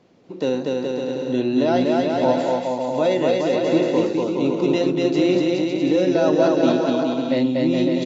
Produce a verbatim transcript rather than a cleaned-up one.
The, the, the life of various people, including J. Lelawati and